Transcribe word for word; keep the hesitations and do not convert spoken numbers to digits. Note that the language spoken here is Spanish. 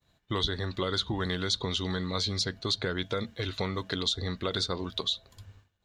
Los ejemplares juveniles consumen más insectos que habitan el fondo que los ejemplares adultos.